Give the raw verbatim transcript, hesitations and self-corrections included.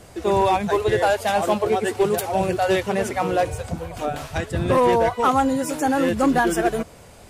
তো আমি বলবো যে তাদের চ্যানেল সম্পর্কে কিছু বলুন এবং তাদের এখানে এসে কেমন লাগছে সম্পর্কে। তো আমার নিজস্ব চ্যানেল উদ্যম ডান্স একাডেমি।